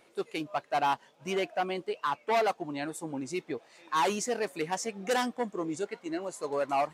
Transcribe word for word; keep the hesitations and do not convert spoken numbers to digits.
que impactará directamente a toda la comunidad de nuestro municipio. Ahí se refleja ese gran compromiso que tiene nuestro gobernador